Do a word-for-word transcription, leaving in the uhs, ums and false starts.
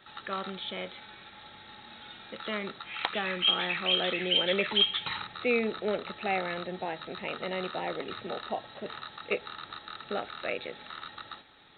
garden shed. But don't go and buy a whole load of new one. And if you do want to play around and buy some paint, then only buy a really small pot, because it lasts ages.